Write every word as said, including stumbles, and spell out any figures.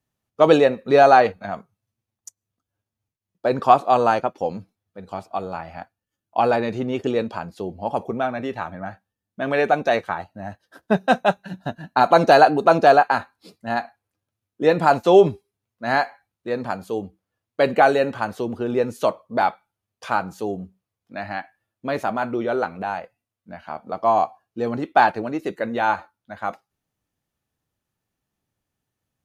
ก็ไปเรียนเรียนอะไรนะครับเป็นคอร์สออนไลน์ครับผมเป็นคอร์สออนไลน์ฮะออนไลน์ในที่นี้คือเรียนผ่านซูมขอขอบคุณมากนะที่ถามเห็นไหมแม่งไม่ได้ตั้งใจขายนะ อ่ะตั้งใจละกูตั้งใจละอ่ะนะฮะเรียนผ่านซูมนะฮะเรียนผ่านซูมเป็นการเรียนผ่านซูมคือเรียนสดแบบผ่านซูมนะฮะไม่สามารถดูย้อนหลังได้นะครับแล้วก็เรียนวันที่แปดถึงวันที่สิบกันยานะครับ